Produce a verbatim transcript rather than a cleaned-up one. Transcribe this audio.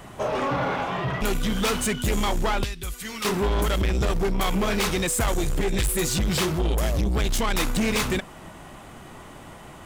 know you love to give my wallet a funeral, but I'm in love with my money and it's always business as usual. You ain't trying to get it, then